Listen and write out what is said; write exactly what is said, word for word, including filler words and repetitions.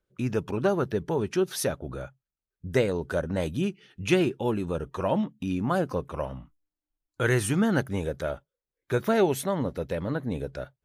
и да продавате повече от всякога. Дейл Карнеги, Джей Оливър Кром и Майкъл Кром. Резюме на книгата. Каква е основната тема на книгата?